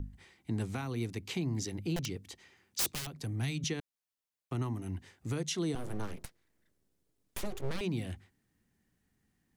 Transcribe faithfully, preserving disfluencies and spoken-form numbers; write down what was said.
in the Valley of the Kings in Egypt sparked a major phenomenon virtually overnight. Cult mania